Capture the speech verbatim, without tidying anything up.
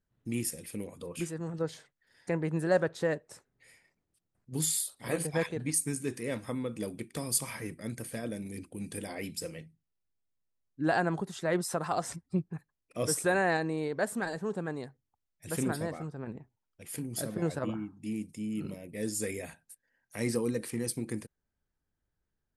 بيس بيس ألفين وحداشر. ألفين وحداشر كان بينزل لها باتشات، بص، لو انت عارف احلى فاكر. بيس نزلت ايه يا محمد؟ لو جبتها صح يبقى انت فعلا كنت لعيب زمان. لا انا ما كنتش لعيب الصراحه اصلا. بس اصلا انا يعني بسمع ألفين وتمانية، بسمع ان هي ألفين وسبعة. ألفين وتمانية. ألفين وسبعة دي ألفين وسبعة. دي دي ما جاش زيها. عايز اقول لك في ناس ممكن